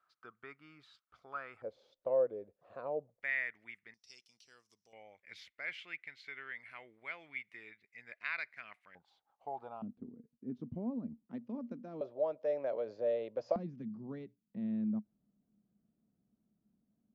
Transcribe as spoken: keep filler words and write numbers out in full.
The Big East play has started, how bad we've been taking care of the ball, especially considering how well we did in the out-of-conference holding on to it. It's appalling. I thought that that was one thing that was a, besides the grit and the